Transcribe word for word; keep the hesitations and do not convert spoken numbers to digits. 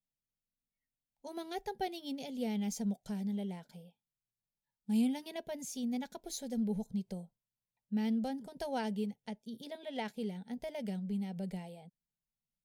Umangat ang paningin ni Eliana sa mukha ng lalaki. Ngayon lang niya napansin na nakapusod ang buhok nito. Man bun kung tawagin at iilang lalaki lang ang talagang binabagayan.